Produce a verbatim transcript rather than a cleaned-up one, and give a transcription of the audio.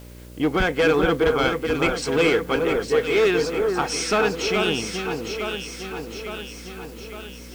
you're going to get a little bit of a mixed layer, but there is a sudden change.